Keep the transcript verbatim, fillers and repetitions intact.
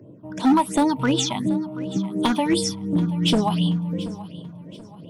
come with celebration. Others, joy.